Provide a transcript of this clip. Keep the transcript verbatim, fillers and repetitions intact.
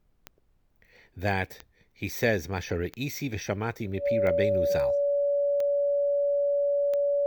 that he says, Masha re'isi v'shamati mipi Rabbeinu Zal.